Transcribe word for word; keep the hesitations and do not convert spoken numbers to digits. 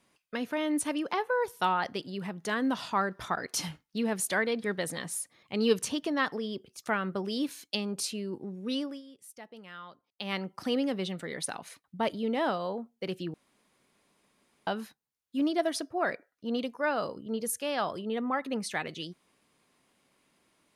My friends, have you ever thought that you have done the hard part? You have started your business and you have taken that leap from belief into really stepping out and claiming a vision for yourself. But you know that if you love, you need other support. You need to grow. You need to scale. You need a marketing strategy.